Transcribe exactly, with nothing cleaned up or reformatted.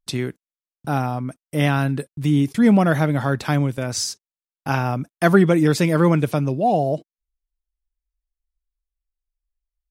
Institute. Um, and the three and one are having a hard time with this. Um, everybody, you're saying everyone defend the wall.